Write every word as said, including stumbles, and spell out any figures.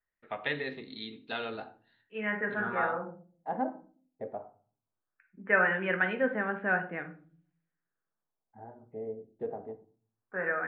papeles y bla, bla, bla. Ignacio Mi mamá, Santiago. ajá, epa. Ya bueno, mi hermanito se llama Sebastián, Ah, ok, yo también. pero bueno.